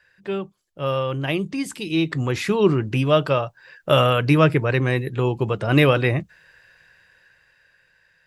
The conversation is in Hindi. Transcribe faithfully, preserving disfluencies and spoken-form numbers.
नाइन्टीज की एक मशहूर डीवा का डीवा के बारे में लोगों को बताने वाले हैं।